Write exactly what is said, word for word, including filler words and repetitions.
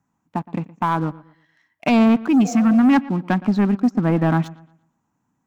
apprezzato. E quindi secondo me appunto anche solo per questo vai da una